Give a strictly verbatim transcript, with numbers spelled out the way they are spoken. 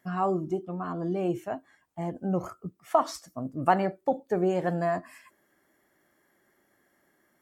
ik hou dit normale leven uh, nog vast. Want wanneer popt er weer een... Uh,